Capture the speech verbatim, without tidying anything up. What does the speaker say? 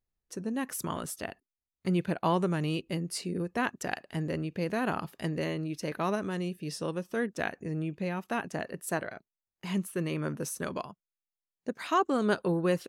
to the next smallest debt. And you put all the money into that debt, and then you pay that off. And then you take all that money if you still have a third debt, and then you pay off that debt, et cetera. Hence the name of the snowball. The problem with